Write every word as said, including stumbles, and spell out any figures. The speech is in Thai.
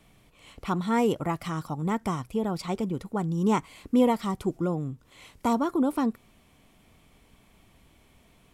ทำให้ราคาของหน้ากากที่เราใช้กันอยู่ทุกวันนี้เนี่ยมีราคาถูกลงแต่ว่าคุณผู้ฟัง